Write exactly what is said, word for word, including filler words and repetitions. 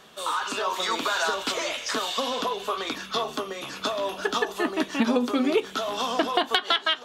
I know you better hit. Ho, ho, ho for me, ho for me, ho, ho for me, ho for me, ho, ho, ho for me.